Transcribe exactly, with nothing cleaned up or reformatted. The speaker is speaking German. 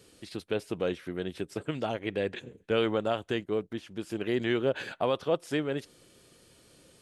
Nicht das beste Beispiel, wenn ich jetzt im Nachhinein darüber nachdenke und mich ein bisschen reden höre. Aber trotzdem, wenn ich